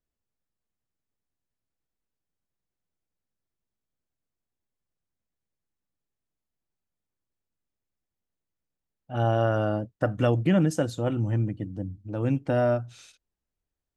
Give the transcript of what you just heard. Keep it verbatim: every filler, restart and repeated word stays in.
آه طب لو جينا نسأل سؤال مهم جدا، لو انت